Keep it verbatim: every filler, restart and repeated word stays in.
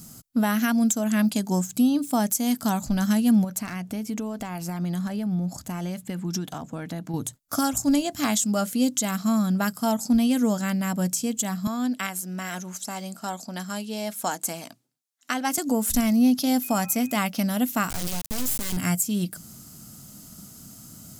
و همونطور هم که گفتیم فاتح کارخونه‌های متعددی رو در زمینه‌های مختلف به وجود آورده بود. کارخونه پشم بافی جهان و کارخونه روغن نباتی جهان از معروف‌ترین کارخونه‌های فاتح. البته گفتنیه که فاتح در کنار فعالیت‌های صنعتی